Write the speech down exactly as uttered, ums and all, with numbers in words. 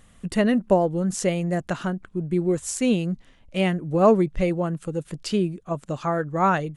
Lieutenant Baldwin saying that the hunt would be worth seeing and well repay one for the fatigue of the hard ride.